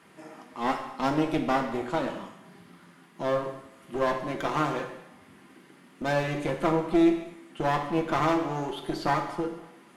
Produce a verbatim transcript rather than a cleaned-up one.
आ, आने के बाद देखा यहाँ, और जो आपने कहा है, मैं ये कहता हूँ कि जो आपने कहा वो उसके साथ